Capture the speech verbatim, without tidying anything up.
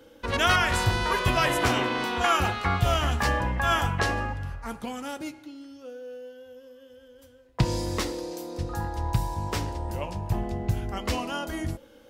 Nice! Bring the lights down! Uh, uh, uh. I'm gonna be good. I'm gonna be